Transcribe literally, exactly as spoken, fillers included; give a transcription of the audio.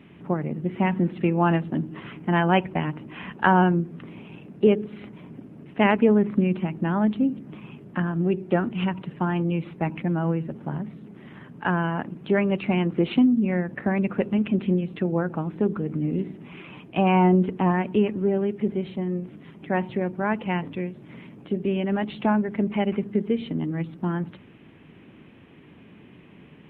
supported. This happens to be one of them, and I like that. Um, it's fabulous new technology. Um, we don't have to find new spectrum, always a plus. Uh, during the transition, your current equipment continues to work, also good news. And uh, it really positions terrestrial broadcasters to be in a much stronger competitive position in response to